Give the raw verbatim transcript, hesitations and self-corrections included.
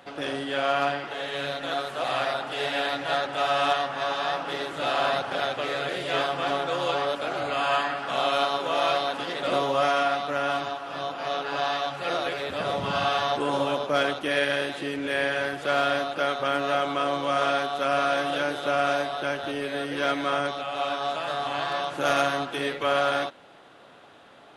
ติยังเตนะสัจเจนะตามาปิสัตตะเกิยมนุสสลังภาวะทิตวะพระพลังสริตวะปุปเจชิเนสัตตะพรมวาจายสัตตะกิริยมัคสันติปัฏ